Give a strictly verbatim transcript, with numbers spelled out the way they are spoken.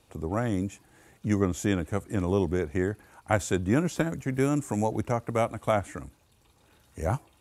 to the range. You're going to see in a, in a little bit here. I said, do you understand what you're doing from what we talked about in the classroom? Yeah.